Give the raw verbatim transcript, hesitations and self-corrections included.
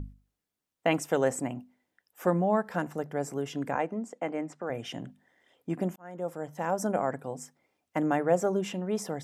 Thanks for listening. For more conflict resolution guidance and inspiration, you can find over a thousand articles and my resolution resource